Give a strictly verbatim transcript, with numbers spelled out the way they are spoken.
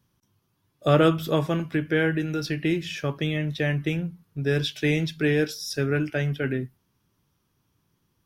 Arabs often prepared in the city, shopping and chanting their strange prayers several times a day.